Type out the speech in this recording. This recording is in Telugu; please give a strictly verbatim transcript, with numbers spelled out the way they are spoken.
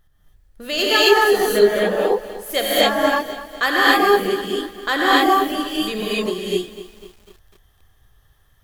వేదాంత సూత్రంలో శబ్దాత్ అనాది వృత్తి అనాది విముక్తి.